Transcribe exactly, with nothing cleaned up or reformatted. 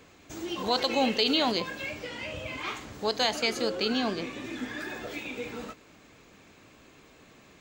वो तो घूमते ही नहीं होंगे, वो तो ऐसे ऐसे होते ही नहीं होंगे।